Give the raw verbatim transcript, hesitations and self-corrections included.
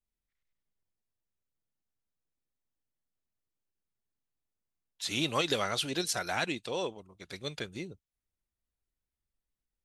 Sí, ¿no? Y le van a subir el salario y todo, por lo que tengo entendido.